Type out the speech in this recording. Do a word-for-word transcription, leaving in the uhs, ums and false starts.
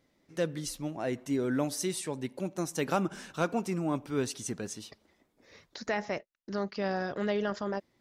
L'établissement a été lancé sur des comptes Instagram. Racontez-nous un peu ce qui s'est passé. Tout à fait. Donc, euh, on a eu l'information